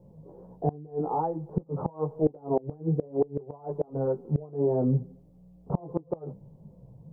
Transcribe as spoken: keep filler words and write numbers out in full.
And then I took the car full down on Wednesday, and when we arrived down there at one a.m., conference started